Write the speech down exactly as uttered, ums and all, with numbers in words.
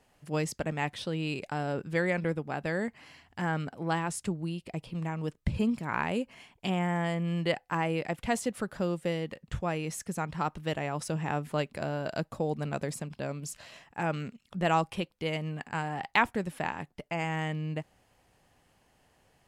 voice, but I'm actually uh, very under the weather. Um, last week I came down with pink eye, and I, I've tested for COVID twice because on top of it, I also have like a, a cold and other symptoms um, that all kicked in uh, after the fact. And